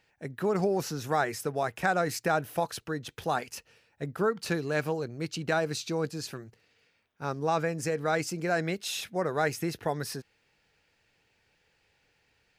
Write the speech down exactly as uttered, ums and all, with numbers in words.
A good horses race, the Waikato Stud Foxbridge Plate, a Group two level, and Mitchy Davis joins us from um, Love N Z Racing. G'day, Mitch. What a race this promises.